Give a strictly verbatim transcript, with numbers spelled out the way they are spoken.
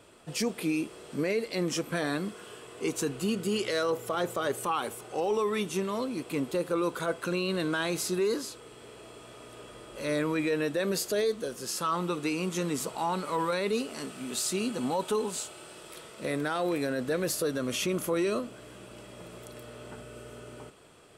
Juki, made in Japan. It's a D D L five five five, all original. You can take a look how clean and nice it is. And we're going to demonstrate that the sound of the engine is on already, and you see the motors. And now we're going to demonstrate the machine for you.